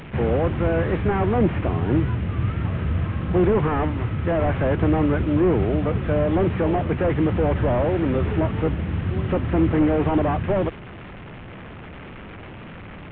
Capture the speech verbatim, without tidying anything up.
board, uh, it's now lunchtime. We do have, dare I say it, an unwritten rule that uh, lunch shall not be taken before twelve, and there's lots of sub-thumping goes on about twelve.